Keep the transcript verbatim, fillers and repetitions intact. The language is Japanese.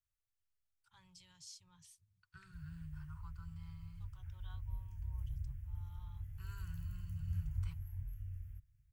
感じはします。うんうん、なるほどね。とかドラゴンボールとか、うんうんうん、鉄